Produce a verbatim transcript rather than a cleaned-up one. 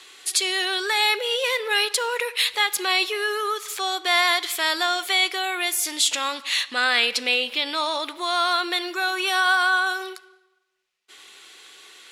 To lay me in right order, that my youthful bedfellow, vigorous and strong, might make an old woman grow young.